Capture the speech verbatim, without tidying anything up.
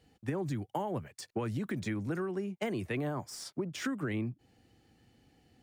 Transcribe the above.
They'll do all of it, while you can do literally anything else. With TruGreen,